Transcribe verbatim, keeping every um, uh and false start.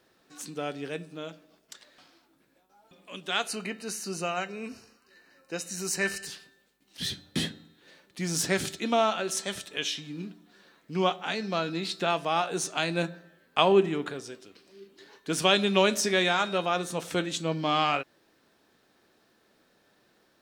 Sitzen da die Rentner. Und dazu gibt es zu sagen, dass dieses Heft, dieses Heft immer als Heft erschien, nur einmal nicht, da war es eine Audiokassette. Das war in den neunziger Jahren, da war das noch völlig normal.